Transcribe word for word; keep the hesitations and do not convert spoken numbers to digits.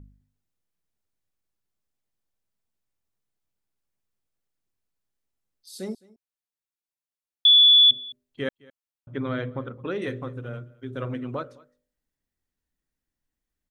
Sim, que, é, que não é contra play, é contra literalmente um bot.